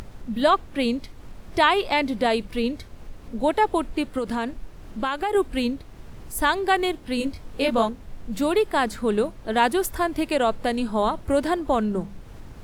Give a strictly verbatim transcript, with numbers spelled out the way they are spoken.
Block print, tie and dye print, gotapatti প্রধান, Bagru print, Sanganer print এবং জরি কাজ হল রাজস্থান থেকে রপ্তানি হওয়া প্রধান পণ্য।